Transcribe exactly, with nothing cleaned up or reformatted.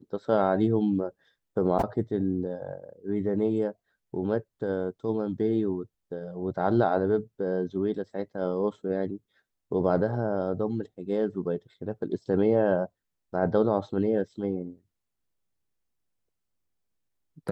انتصر عليهم في معركة الميدانية، ومات آه، تومان باي وت- واتعلق على باب آه، زويلة ساعتها راسه يعني. وبعدها ضم الحجاز وبقت الخلافة الإسلامية مع الدولة العثمانية رسميا يعني.